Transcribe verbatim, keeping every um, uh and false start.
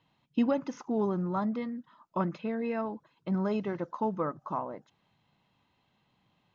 He went to school in London, Ontario and later to Cobourg College.